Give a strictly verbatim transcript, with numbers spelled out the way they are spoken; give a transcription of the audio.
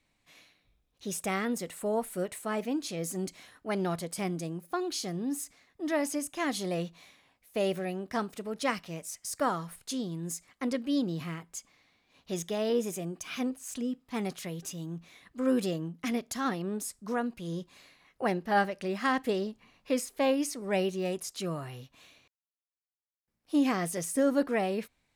He stands at four foot five inches and, when not attending functions, dresses casually, favouring comfortable jackets, scarf, jeans, and a beanie hat. His gaze is intensely penetrating, brooding, and at times grumpy. When perfectly happy, his face radiates joy. He has a silver grey